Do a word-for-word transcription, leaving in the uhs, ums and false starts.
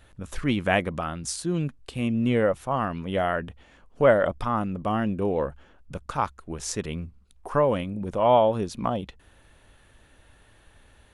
The three vagabonds soon came near a farm-yard, where, upon the barn door, the cock was sitting, crowing with all his might.